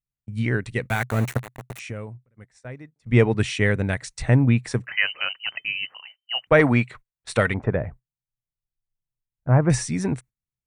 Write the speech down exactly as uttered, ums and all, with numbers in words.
year to get back on track with the show, but I'm excited to be able to share the next ten weeks of by week starting today. And I have a season